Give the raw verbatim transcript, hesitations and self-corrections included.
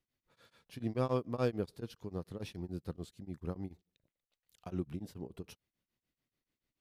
czyli małe, małe miasteczko na trasie między Tarnowskimi Górami a Lublińcem, otoczone